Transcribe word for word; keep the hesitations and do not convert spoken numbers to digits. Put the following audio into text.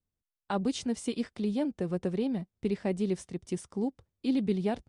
Обычно все их клиенты в это время переходили в стриптиз-клуб или бильярд